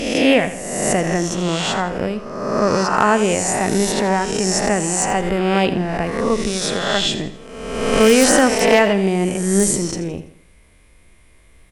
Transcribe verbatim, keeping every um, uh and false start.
"Here," said Ventimore sharply. It was obvious that Mister Watkins' studies had been lightened by copious refreshment. "Pull yourself together, man, and listen to me.